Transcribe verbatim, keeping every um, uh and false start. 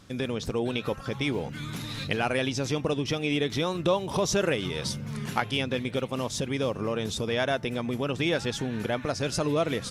de nuestro único objetivo. En la realización, producción y dirección, don José Reyes. Aquí ante el micrófono, servidor Lorenzo de Ara. Tengan muy buenos días, es un gran placer saludarles.